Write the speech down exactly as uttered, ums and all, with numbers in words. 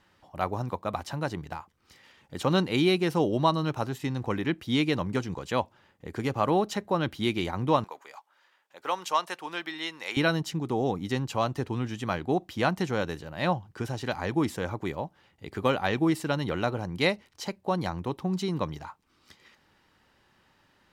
라고 한 것과 마찬가지입니다. 저는 A에게서 오만 원을 받을 수 있는 권리를 B에게 넘겨준 거죠. 그게 바로 채권을 B에게 양도한 거고요. 그럼 저한테 돈을 빌린 A라는 친구도 이젠 저한테 돈을 주지 말고 B한테 줘야 되잖아요. 그 사실을 알고 있어야 하고요. 그걸 알고 있으라는 연락을 한 게 채권 양도 통지인 겁니다.